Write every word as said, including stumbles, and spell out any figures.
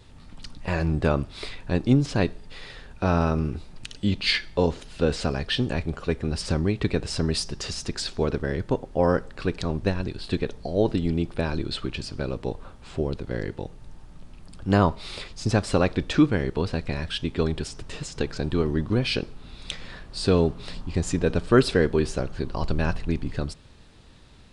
and um, and inside um, each of the selection, I can click on the summary to get the summary statistics for the variable, or click on values to get all the unique values which is available for the variable. Now, since I've selected two variables, I can actually go into statistics and do a regression. So you can see that the first variable is selected automatically becomes